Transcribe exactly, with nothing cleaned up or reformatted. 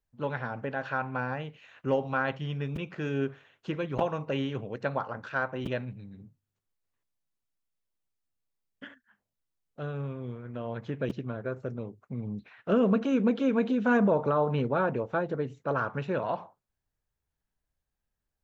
โรงอาหารเป็นอาคารไม้ลมมาทีหนึ่งนี่คือคิดว่าอยู่ห้องดนตรีโอ้โหจังหวะหลังคาตีกันอื้อหือเออเนาะคิดไปคิดมาก็สนุกอืมเออเมื่อกี้เมื่อกี้เมื่อกี้ฝ้ายบอกเรานี่ว่าเดี๋ยวฝ้ายจะไปตลาดไม่ใช่เหรอ